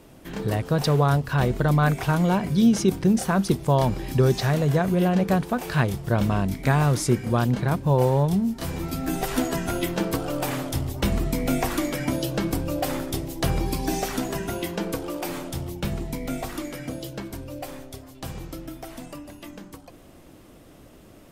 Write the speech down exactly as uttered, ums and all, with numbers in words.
และก็จะวางไข่ประมาณครั้งละ ยี่สิบถึงสามสิบ ฟองโดยใช้ระยะเวลาในการฟักไข่ประมาณเก้าสิบวันครับผม